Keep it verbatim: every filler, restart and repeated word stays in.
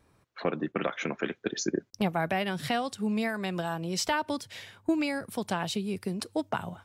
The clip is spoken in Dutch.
voor de production of electricity. Ja, waarbij dan geldt, hoe meer membranen je stapelt, hoe meer voltage je kunt opbouwen.